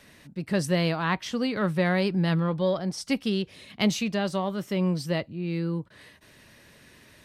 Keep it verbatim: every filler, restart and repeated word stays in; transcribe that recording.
because they actually are very memorable and sticky. And she does all the things that you